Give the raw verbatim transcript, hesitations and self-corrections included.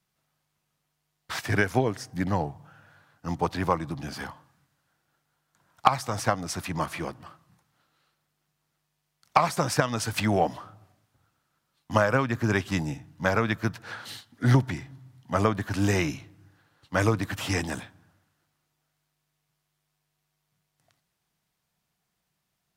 te revolți din nou împotriva lui Dumnezeu. Asta înseamnă să fii mafiot, mă. Asta înseamnă să fii om. Mai rău decât rechinii, mai rău decât lupii, mai rău decât leii, mai rău decât hienele.